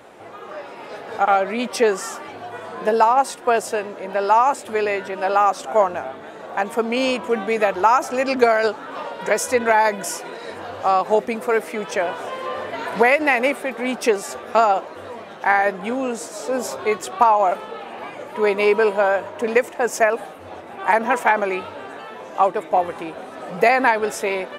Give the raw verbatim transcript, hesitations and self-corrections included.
uh, reaches the last person in the last village, in the last corner. And for me, it would be that last little girl dressed in rags, uh, hoping for a future. When and if it reaches her and uses its power to enable her to lift herself and her family out of poverty, then I will say